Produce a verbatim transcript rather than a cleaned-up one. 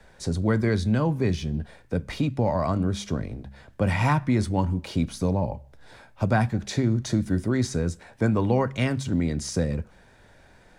It says, where there's no vision, the people are unrestrained, but happy is one who keeps the law. Habakkuk two, two through three says, then the Lord answered me and said,